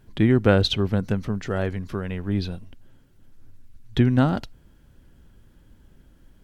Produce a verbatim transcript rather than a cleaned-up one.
Do your best to prevent them from driving for any reason. Do not